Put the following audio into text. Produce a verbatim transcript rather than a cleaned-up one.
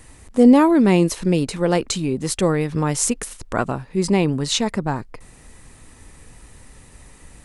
There now remains for me to relate to you the story of my sixth brother, whose name was Schacabac.